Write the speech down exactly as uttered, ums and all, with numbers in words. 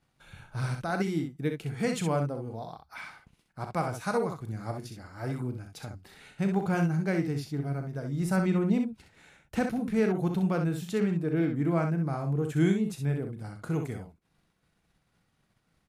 아, 딸이 이렇게 회 좋아한다고 와, 아빠가 사러 갔군요. 아버지가. 아이고 나 참. 행복한 한가위 되시길 바랍니다. 이삼일오 님, 태풍 피해로 고통받는 수재민들을 위로하는 마음으로 조용히 지내렵니다. 그러게요.